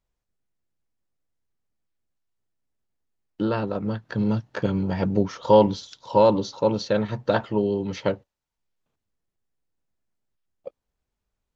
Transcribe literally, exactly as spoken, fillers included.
لا لا، ماك ماك ما بحبوش خالص خالص خالص، يعني حتى اكله مش حلو.